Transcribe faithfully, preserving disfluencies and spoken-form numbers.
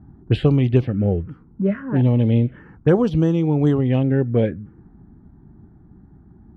there's so many different molds. Yeah. You know what I mean? There was many when we were younger, but